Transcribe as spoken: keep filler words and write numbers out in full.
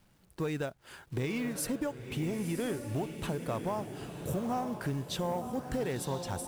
对的, 내일 새벽 비행기를 못 탈까봐 공항 근처 호텔에서 잤습니다.